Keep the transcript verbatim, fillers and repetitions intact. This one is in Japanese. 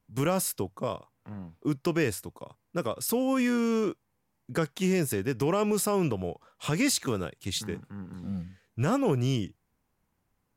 ブラスとか、うん、ウッドベースとかなんかそういう楽器編成でドラムサウンドも激しくはない決して、うんうんうん、なのに